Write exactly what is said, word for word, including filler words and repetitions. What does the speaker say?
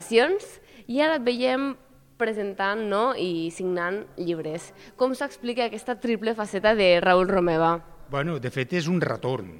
i ara et veiem presentant, no?, i signant llibres. Com s'explica aquesta triple faceta de Raül Romeva? Bueno, de fet, és un retorn.